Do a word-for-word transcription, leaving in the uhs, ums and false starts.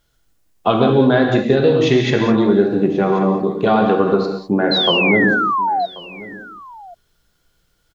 अगर वो मैच जीते हैं तो अभिषेक शर्मा की वजह से जीते हैं, मतलब क्या जबरदस्त मैच था वो। मैं